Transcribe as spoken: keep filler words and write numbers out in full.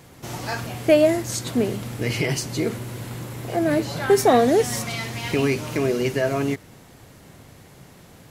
Okay. They asked me. They asked you? And I was honest. Can we, can we leave that on you?